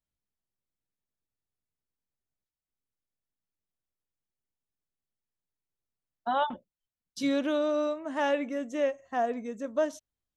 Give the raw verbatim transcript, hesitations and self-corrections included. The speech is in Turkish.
Ah, diyorum her gece her gece baş.